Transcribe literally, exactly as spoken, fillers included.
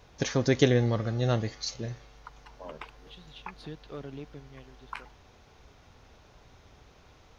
Терфилд и Кельвин Морган, не надо их писать. Зачем цвет ролей поменяли в Discord?